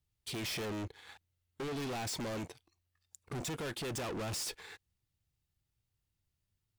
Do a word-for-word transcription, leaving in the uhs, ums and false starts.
vacation early last month. We took our kids out west